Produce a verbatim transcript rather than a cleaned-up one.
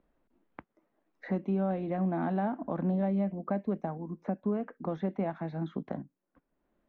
Setioa iraun ahala, hornigaiak bukatu eta gurutzatuek gosetea jasan zuten.